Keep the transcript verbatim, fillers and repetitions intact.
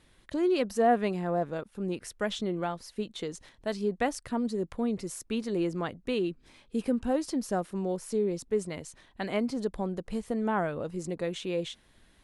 Clearly observing, however, from the expression in Ralph's features that he had best come to the point as speedily as might be, he composed himself for more serious business, and entered upon the pith and marrow of his negotiation.